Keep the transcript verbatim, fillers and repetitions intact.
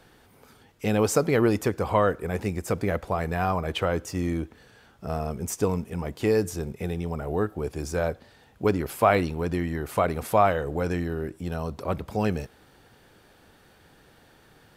And it was something I really took to heart, and I think it's something I apply now, and I try to um, instill in, in my kids and, and anyone I work with, is that whether you're fighting, whether you're fighting a fire, whether you're, you know, on deployment,